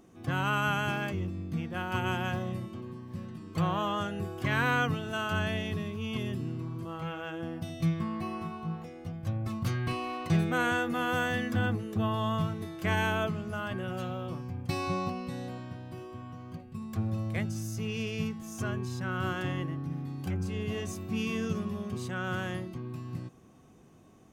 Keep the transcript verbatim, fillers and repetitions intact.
Dying, he died on Carolina in my mind. In my mind, I'm gone to Carolina. Can't you see the sun shining? Can't you just feel the moonshine?